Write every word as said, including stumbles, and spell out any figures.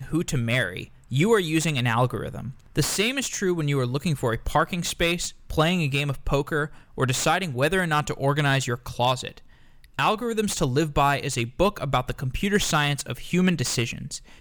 who to marry, you are using an algorithm. The same is true when you are looking for a parking space, playing a game of poker, or deciding whether or not to organize your closet. Algorithms to Live By is a book about the computer science of human decisions.